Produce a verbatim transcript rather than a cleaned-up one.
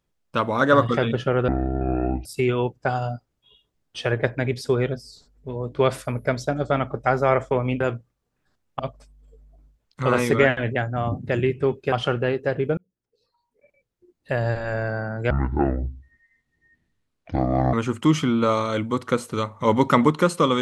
طب وعجبك ولا بحب ايه؟ شارة ده، سي او بتاع شركات نجيب ساويرس، وتوفى من كام سنة، فأنا كنت عايز أعرف هو مين ده أكتر. فبس ايوه. جامد يعني، اه كان ليه توك كده عشر دقايق تقريبا. آه جامد أوي. ما شفتوش ال- البودكاست ده، هو بو- كان بودكاست ولا